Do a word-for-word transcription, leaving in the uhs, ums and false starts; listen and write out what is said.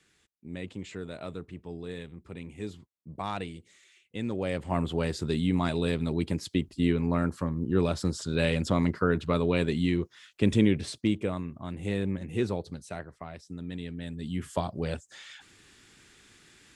making sure that other people live and putting his body in the way of harm's way so that you might live and that we can speak to you and learn from your lessons today. And so I'm encouraged by the way that you continue to speak on, on him and his ultimate sacrifice and the many men that you fought with.